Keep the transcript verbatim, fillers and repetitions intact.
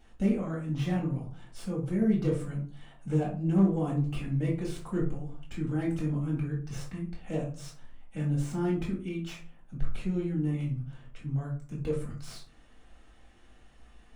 They are in general so very different that no one can make a scruple to rank them under distinct heads and assign to each a peculiar name to mark the difference.